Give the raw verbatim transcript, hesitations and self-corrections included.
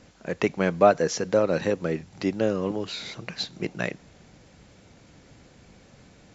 I take my bath, I sit down, I have my dinner almost sometimes midnight.